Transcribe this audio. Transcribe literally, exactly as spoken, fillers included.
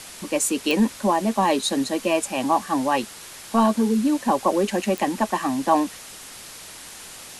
嘅事件，佢話呢個係純粹嘅邪惡行為，佢話佢會要求國會採取緊急嘅行動。